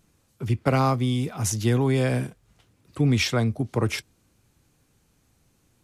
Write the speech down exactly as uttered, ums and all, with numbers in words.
vypráví a sděluje tu myšlenku, proč